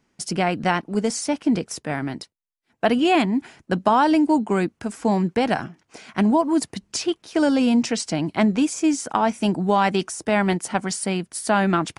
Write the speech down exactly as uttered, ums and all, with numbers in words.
investigate that with a second experiment. But again, the bilingual group performed better. And what was particularly interesting, and this is, I think, why the experiments have received so much